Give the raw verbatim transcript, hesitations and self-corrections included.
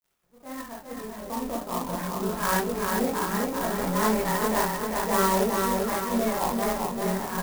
ต้องตรวจสอบของลูกค้าลูกค้าลูกค้าลูกค้าได้นะได้ได้ได้ได้ได้ออกได้ออกได้